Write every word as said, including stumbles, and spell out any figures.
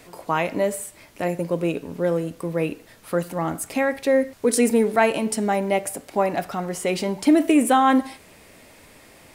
quietness that I think will be really great for Thrawn's character, which leads me right into my next point of conversation. Timothy Zahn.